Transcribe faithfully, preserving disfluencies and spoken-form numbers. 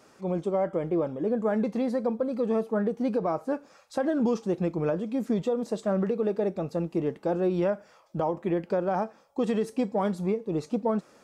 को मिल चुका है ट्वेंटी वन में, लेकिन ट्वेंटी थ्री से कंपनी को जो है ट्वेंटी थ्री के बाद से सडन बूस्ट देखने को मिला, जो कि फ्यूचर में सस्टेनेबिलिटी को लेकर एक कंसर्न क्रिएट कर रही है, डाउट क्रिएट कर रहा है। कुछ रिस्की पॉइंट्स भी है, तो रिस्की पॉइंट्स